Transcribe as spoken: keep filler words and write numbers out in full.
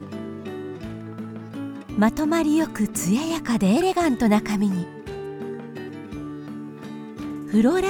まとまりよく艶やかでエレガントな髪にフローラ